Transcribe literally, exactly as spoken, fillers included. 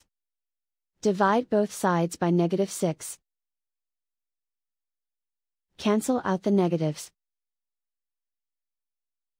Divide both sides by negative six. Cancel out the negatives.